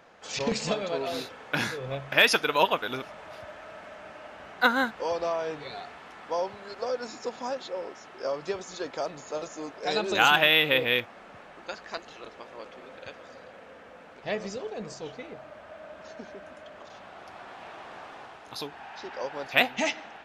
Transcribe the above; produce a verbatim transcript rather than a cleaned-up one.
Hä, ich hab den aber auch auf Welle. Aha. Oh nein. Ja. Warum, Leute, das sieht so falsch aus. Ja, aber die haben es nicht erkannt. Das ist alles so. Ey, ja, hey, hey, hey. Das kannst du das machen, aber tu mit einfach. Hä, hey, wieso denn? Das ist okay. Ach so. Schick auch mal. Hä? Hä?